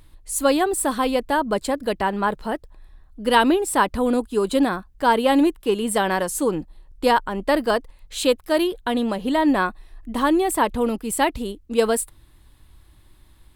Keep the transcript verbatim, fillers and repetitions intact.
स्वयंसहाय्यता बचत गटांमार्फत ग्रामीण साठवणूक योजना कार्यान्वित केली जाणार असून त्या अंतर्गत शेतकरी आणि महिलांना धान्य साठवणुकीसाठी व्यवस्थ